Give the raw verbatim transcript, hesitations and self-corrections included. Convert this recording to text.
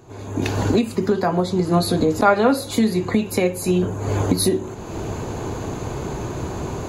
if the clothes I'm washing is not so dirty. So I'll just choose the quick thirty. It will